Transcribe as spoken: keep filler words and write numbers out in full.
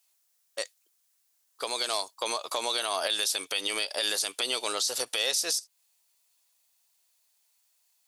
Eh, ¿Cómo que no? ¿Cómo, cómo que no? El desempeño, me- el desempeño con los F P S